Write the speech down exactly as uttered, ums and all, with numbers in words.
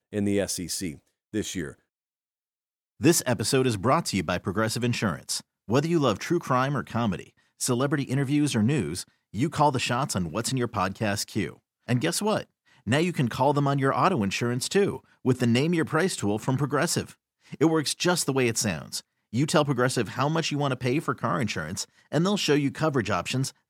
in the S E C this year. This episode is brought to you by Progressive Insurance. Whether you love true crime or comedy, celebrity interviews or news, you call the shots on what's in your podcast queue. And guess what? Now you can call them on your auto insurance too with the Name Your Price tool from Progressive. It works just the way it sounds. You tell Progressive how much you want to pay for car insurance, and they'll show you coverage options